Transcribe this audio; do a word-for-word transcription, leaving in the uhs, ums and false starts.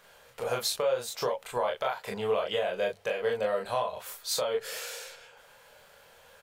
But have Spurs dropped right back? And you were like, yeah, they're they're in their own half. So